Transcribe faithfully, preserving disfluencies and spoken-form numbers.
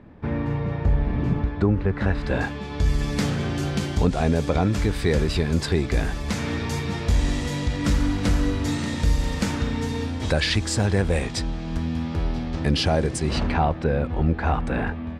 Dunkle Kräfte und eine brandgefährliche Intrige. Das Schicksal der Welt entscheidet sich Karte um Karte.